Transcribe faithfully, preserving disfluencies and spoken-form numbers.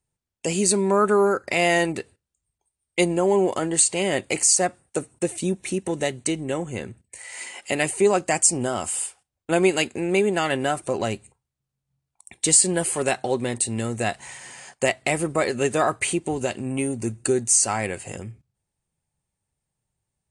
that he's a murderer, and and no one will understand except the the few people that did know him. And I feel like that's enough. And I mean, like, maybe not enough, but like just enough for that old man to know that that everybody, like, there are people that knew the good side of him.